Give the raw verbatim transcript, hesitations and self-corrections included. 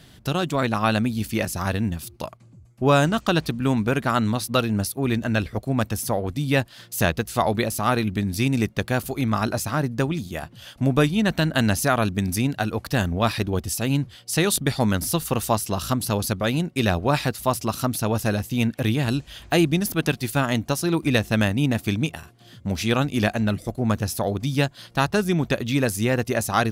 التراجع العالمي في أسعار النفط. ونقلت بلومبرغ عن مصدر مسؤول أن الحكومة السعودية ستدفع بأسعار البنزين للتكافؤ مع الأسعار الدولية، مبينة أن سعر البنزين الأوكتان واحد وتسعين سيصبح من صفر فاصلة خمسة وسبعين إلى واحد فاصلة خمسة وثلاثين ريال، أي بنسبة ارتفاع تصل إلى ثمانين بالمئة، مشيرا إلى أن الحكومة السعودية تعتزم تأجيل زيادة أسعار